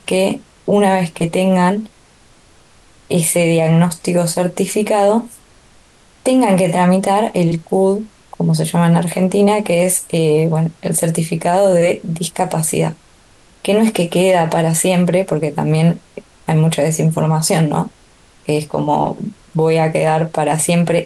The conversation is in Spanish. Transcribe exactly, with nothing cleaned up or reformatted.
que una vez que tengan ese diagnóstico certificado, tengan que tramitar el C U D, como se llama en Argentina, que es eh, bueno, el certificado de discapacidad, que no es que queda para siempre, porque también hay mucha desinformación, ¿no? Que es como voy a quedar para siempre